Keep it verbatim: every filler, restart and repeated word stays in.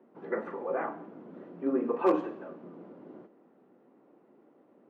They're going to throw it out. You leave a Post-it note.